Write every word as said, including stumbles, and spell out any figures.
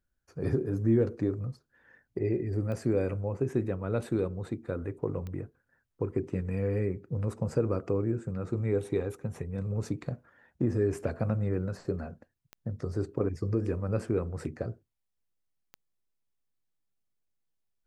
Es, es divertirnos. Eh, es una ciudad hermosa y se llama la ciudad musical de Colombia porque tiene unos conservatorios y unas universidades que enseñan música y se destacan a nivel nacional. Entonces, por eso nos llaman la ciudad musical.